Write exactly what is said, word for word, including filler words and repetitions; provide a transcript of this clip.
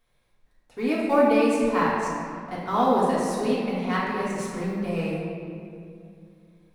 Three or four days passed, and all was as sweet and happy as a spring day.